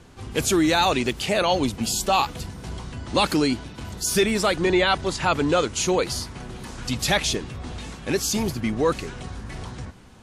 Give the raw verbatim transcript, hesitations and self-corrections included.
It's a reality that can't always be stopped. Luckily, cities like Minneapolis have another choice: detection, and it seems to be working.